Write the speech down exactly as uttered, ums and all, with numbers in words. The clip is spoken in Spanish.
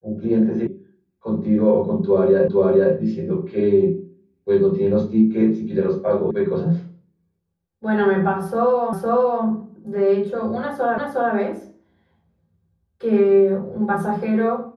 un cliente se contigo o con tu área, tu área diciendo que pues no tiene los tickets y que ya los pagó, de cosas. Bueno, me pasó, pasó de hecho una sola, una sola vez que un pasajero